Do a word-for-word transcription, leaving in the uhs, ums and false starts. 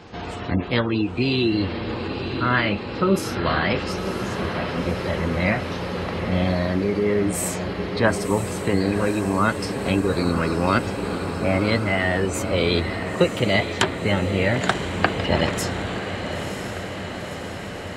an L E D high post light. Let's see if I can get that in there. And it is adjustable, spin any way you want, angle it any way you want. And it has a quick connect down here. Look at it.